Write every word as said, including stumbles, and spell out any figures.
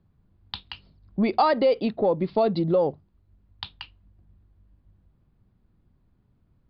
We all dey equal before the law.